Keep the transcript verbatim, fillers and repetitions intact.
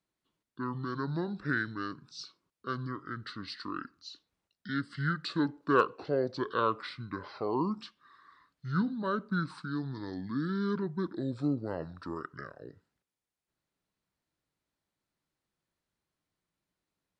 their minimum payments, and their interest rates. If you took that call to action to heart, you might be feeling a little bit overwhelmed right now.